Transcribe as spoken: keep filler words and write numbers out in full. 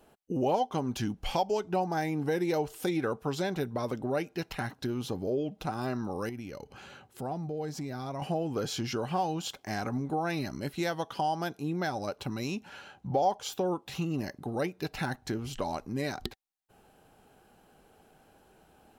Welcome to Public Domain Video Theater presented by the great detectives of old-time radio. From Boise, Idaho, this is your host, Adam Graham. If you have a comment, email it to me, box thirteen at great detectives dot net.